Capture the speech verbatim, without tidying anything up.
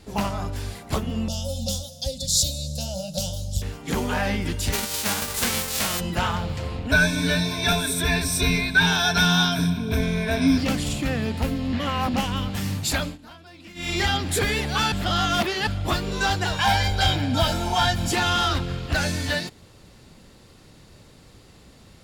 花，很默默爱着习大大，有爱的天下最强大。男人要学习大大，女人要学彭妈妈，像他们一样去爱他，温暖的爱能暖万家。男人。